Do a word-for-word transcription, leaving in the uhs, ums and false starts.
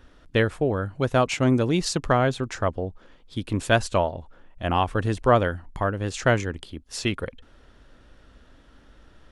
Therefore, without showing the least surprise or trouble, he confessed all, and offered his brother part of his treasure to keep the secret.